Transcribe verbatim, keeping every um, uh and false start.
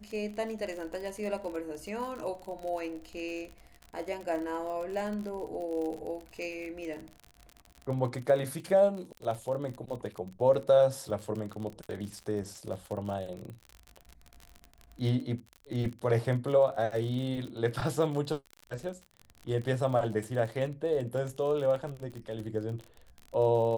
qué tan interesante haya sido la conversación o como en qué hayan ganado hablando o, o qué miran. Como que califican la forma en cómo te comportas, la forma en cómo te vistes, la forma en... Y, y, y por ejemplo, ahí le pasan muchas gracias y empieza a maldecir a gente, entonces todos le bajan de qué calificación. O,